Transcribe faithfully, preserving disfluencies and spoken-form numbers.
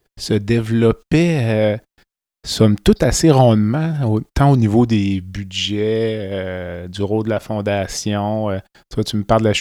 se développait, euh, somme toute, assez rondement, au, tant au niveau des budgets, euh, du rôle de la fondation. Euh, toi, tu me parles de la